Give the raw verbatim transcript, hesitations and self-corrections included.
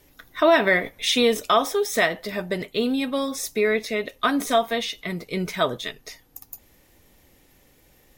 However, she is also said to have been amiable, spirited, unselfish, and intelligent.